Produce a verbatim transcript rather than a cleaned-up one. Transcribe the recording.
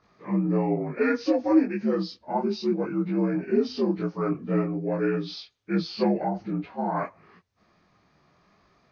unknown. And it's so funny because obviously what you're doing is so different than what is is so often taught.